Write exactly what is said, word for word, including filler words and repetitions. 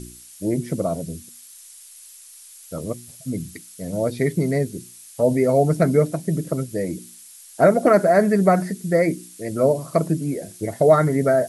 ويمشي بالعربيه. طب أنا متحمج. يعني هو شايفني نازل. هو بي... هو مثلا بيقف تحت البيت خمس دقايق. انا ممكن أت- انزل بعد ست دقايق، يعني لو اخرت دقيقه، يروح هو عامل ايه بقى؟